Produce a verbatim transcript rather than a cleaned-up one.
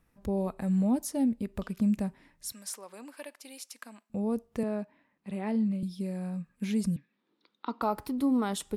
по эмоциям и по каким-то смысловым характеристикам от реальной жизни. А как ты думаешь,